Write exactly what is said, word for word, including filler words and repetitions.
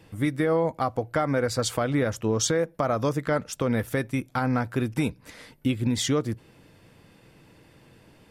Βίντεο από κάμερες ασφαλείας του ΟΣΕ παραδόθηκαν στον εφέτη ανακριτή. Η γνησιότητα